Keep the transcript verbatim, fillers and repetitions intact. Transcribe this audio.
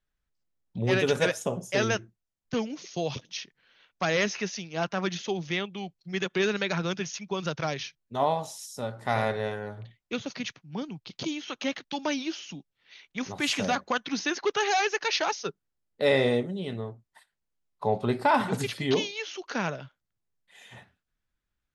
Muita ela, tipo, decepção, ela, ela é tão forte. Parece que, assim, ela tava dissolvendo comida presa na minha garganta de cinco anos atrás. Nossa, cara. Eu só fiquei tipo, mano, o que que é isso? Quem é que toma isso? E eu fui Nossa, pesquisar, é. quatrocentos e cinquenta reais é cachaça. É, menino. Complicado, eu fiquei, tipo, viu? Que isso, cara?